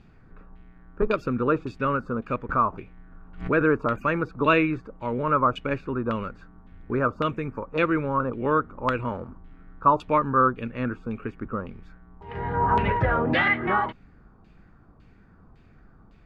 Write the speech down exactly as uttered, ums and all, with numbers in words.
Pick up some delicious donuts and a cup of coffee. Whether it's our famous glazed or one of our specialty donuts, we have something for everyone at work or at home. Call Spartanburg and Anderson Krispy Kremes. I'm a donut.